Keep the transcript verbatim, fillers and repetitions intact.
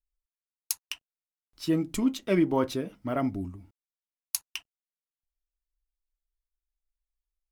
Chieng' tuch ewi boche marambulu.